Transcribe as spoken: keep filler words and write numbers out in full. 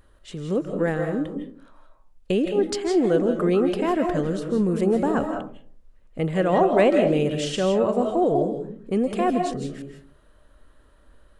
She looked round. Eight or ten little green caterpillars were moving about, and had already made a show of a hole in the cabbage leaf.